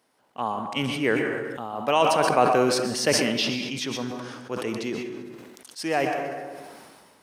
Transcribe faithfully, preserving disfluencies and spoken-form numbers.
um, in here, uh, but I'll talk about those in a second and show you each of them what they do. So yeah, I,